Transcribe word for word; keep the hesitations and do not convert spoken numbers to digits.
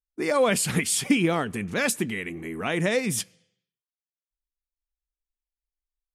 The O S I C aren't investigating me, right, Hayes?